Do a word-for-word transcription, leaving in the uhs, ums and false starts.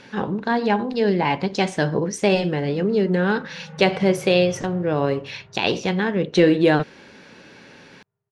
Hổng có giống như là nó cho sở hữu xe mà là giống như nó cho thuê xe xong rồi chạy cho nó rồi trừ giờ.